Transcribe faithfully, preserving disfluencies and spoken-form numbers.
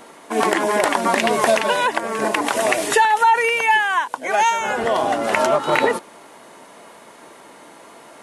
Ciao Maria!